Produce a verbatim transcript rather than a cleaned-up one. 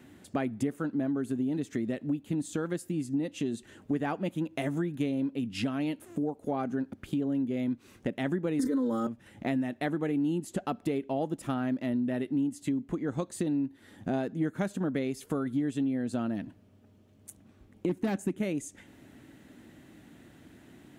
by different members of the industry, that we can service these niches without making every game a giant four-quadrant appealing game that everybody's going to love and that everybody needs to update all the time, and that it needs to put your hooks in uh, your customer base for years and years on end. If that's the case,